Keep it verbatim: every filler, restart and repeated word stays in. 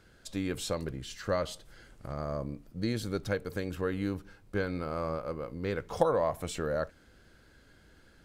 of somebody's trust. Um, these are the type of things where you've been uh, made a court officer act.